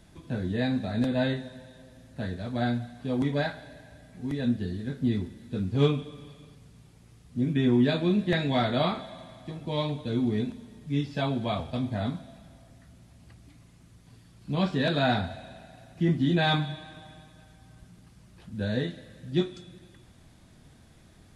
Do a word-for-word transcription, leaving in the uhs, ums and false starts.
Thời gian tại nơi đây, Thầy đã ban cho quý bác, quý anh chị rất nhiều tình thương. Những điều giáo huấn chan hòa đó, chúng con tự nguyện ghi sâu vào tâm khảm. Nó sẽ là kim chỉ nam để giúp